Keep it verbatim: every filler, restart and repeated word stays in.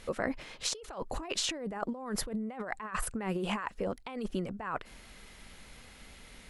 over. She felt quite sure that Lawrence would never ask Maggie Hatfield anything about